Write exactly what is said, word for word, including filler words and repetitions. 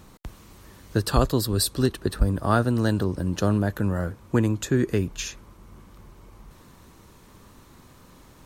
The titles were split between Ivan Lendl and John McEnroe, winning two each.